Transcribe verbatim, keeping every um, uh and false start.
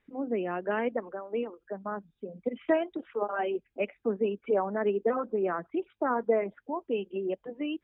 Muzejā gaidam gan lielus, gan mazus interesantus, lai ekspozīcijā un arī daudzajās izstādēs kopīgi iepazītu